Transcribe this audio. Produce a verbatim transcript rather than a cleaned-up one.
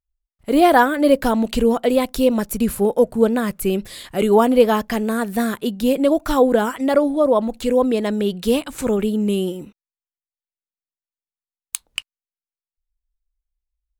Riera nirikamukirwo ria kimatirifu okuona ati riũa nirigakana thaa ingi nigukaura na rũhuho rwamukirwo miena mingi bũrũri-inĩ.